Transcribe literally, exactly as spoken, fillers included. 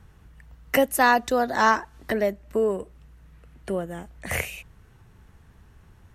Ka ca ṭuan ah ka len puh tawn ah.